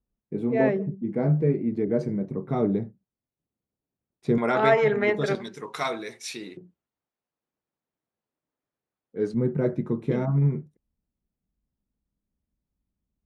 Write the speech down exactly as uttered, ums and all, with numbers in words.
Es un ¿Qué hay? bote gigante y llegas en Metrocable. Se demora Ay, veinte el minutos en metro. Metrocable, sí. Es muy práctico. Sí. Quedan